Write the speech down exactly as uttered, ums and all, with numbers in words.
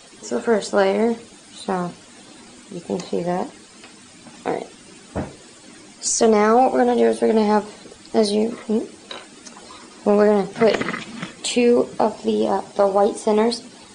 It's the first layer, so you can see that. Alright. So now what we're going to do is we're going to have, as you, well, we're going to put two of the, uh, the white centers